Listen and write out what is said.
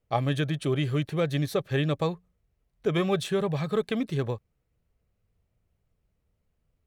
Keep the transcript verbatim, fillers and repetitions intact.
ଆମେ ଯଦି ଚୋରି ହୋଇଥିବା ଜିନିଷ ଫେରି ନପାଉ, ତେବେ ମୋ ଝିଅର ବାହାଘର କେମିତି ହେବ?